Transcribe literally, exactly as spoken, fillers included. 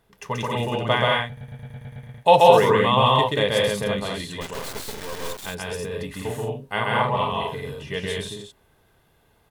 twenty-four with a bang, offering market best templates as their default out market Genesis.